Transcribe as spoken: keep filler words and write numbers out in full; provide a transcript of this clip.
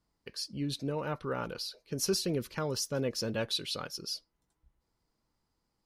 used no apparatus, consisting of calisthenics and exercises.